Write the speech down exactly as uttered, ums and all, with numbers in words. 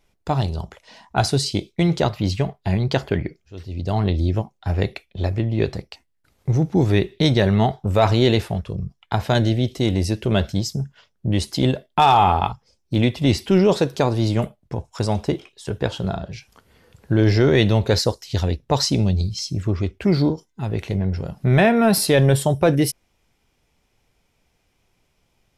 Par exemple, associer une carte vision à une carte lieu. Chose évidente, les livres avec la bibliothèque. Vous pouvez également varier les fantômes afin d'éviter les automatismes du style « Ah, il utilise toujours cette carte vision pour présenter ce personnage ». Le jeu est donc à sortir avec parcimonie si vous jouez toujours avec les mêmes joueurs. Même si elles ne sont pas décidées.